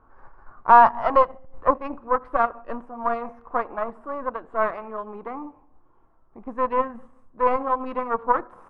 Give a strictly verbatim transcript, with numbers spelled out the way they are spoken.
Uh, and it, I think, works out in some ways quite nicely that it's our annual meeting, because it is, the annual meeting reports